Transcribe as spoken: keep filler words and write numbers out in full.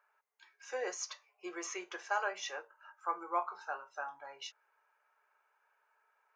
First, he received a fellowship from the Rockefeller Foundation.